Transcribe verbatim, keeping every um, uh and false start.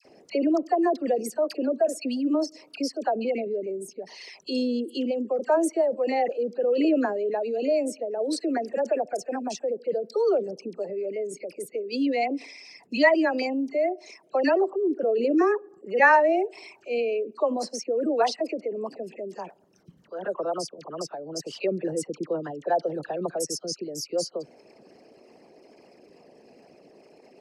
tenemos tan naturalizados que no percibimos que eso también es violencia. Y, y la importancia de poner el problema de la violencia, el abuso y maltrato a las personas mayores, pero todos los tipos de violencia que se viven diariamente, ponerlos como un problema grave eh, como sociedad uruguaya que tenemos que enfrentar. ¿Podés recordarnos, ponernos algunos ejemplos de ese tipo de maltratos, de los que vemos que a veces son silenciosos?